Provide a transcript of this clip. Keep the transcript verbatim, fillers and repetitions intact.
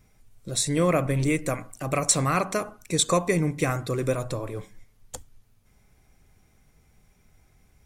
La signora, ben lieta, abbraccia Marta, che scoppia in un pianto liberatorio.